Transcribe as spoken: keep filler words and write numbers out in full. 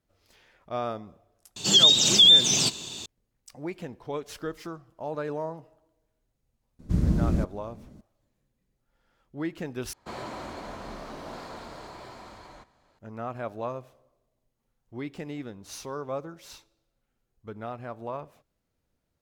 Um, you know, we can we can quote Scripture all day long and not have love. We can dis- and not have love. We can even serve others but not have love.